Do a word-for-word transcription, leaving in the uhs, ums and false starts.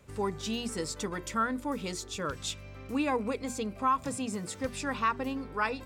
for Jesus to return for His church. We are witnessing prophecies in Scripture happening right